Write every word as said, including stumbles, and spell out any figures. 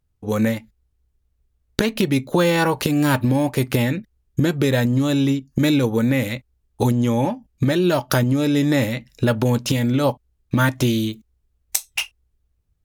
bone. Pe kibi kwero ki ngat mo keken me bedo anywali me lobone onyo me lok anywali ne labongo tyen lok mati.